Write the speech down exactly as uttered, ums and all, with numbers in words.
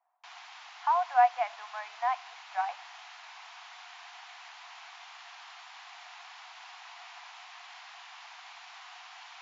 How do I get to Marina East Drive?